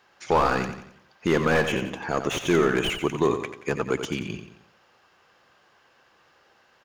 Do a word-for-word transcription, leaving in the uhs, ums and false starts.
Flying, he imagined how the stewardess would look in the bikini.